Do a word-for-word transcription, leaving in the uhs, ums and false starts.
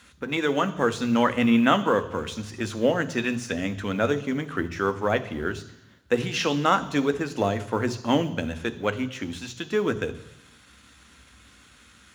But neither one person nor any number of persons is warranted in saying to another human creature of ripe years that he shall not do with his life for his own benefit what he chooses to do with it.